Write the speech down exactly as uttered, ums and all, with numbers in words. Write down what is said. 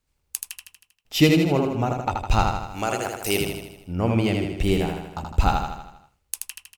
Chieng' nyuol mar apar mar nyathino nomiye mipira apar.